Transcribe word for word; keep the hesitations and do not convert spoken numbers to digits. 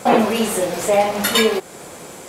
Same reasons and